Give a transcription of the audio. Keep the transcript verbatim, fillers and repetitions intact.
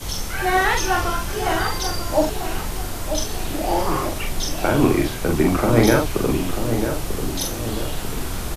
Families have been crying out for them, crying out for them, crying out for them.